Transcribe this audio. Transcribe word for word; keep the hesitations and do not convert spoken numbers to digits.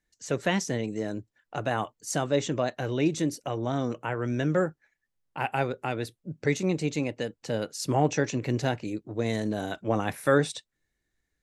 so fascinating then about salvation by allegiance alone. I remember I, I, I was preaching and teaching at that uh, small church in Kentucky when uh, when I first